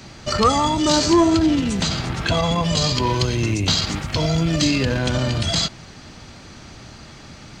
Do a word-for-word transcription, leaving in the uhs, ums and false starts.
Come a voi, come a voi, un dia